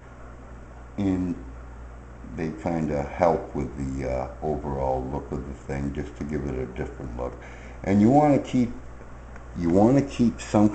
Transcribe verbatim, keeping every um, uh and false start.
and they kind of help with the uh, overall look of the thing, just to give it a different look. And you want to keep you want to keep some